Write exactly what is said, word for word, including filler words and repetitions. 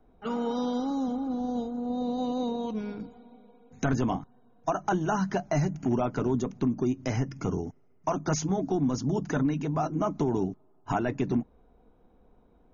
तर्जमा, और अल्लाह का अहद पूरा करो जब तुम कोई अहद करो, और कसमों को मजबूत करने के बाद न तोड़ो, हालांकि तुम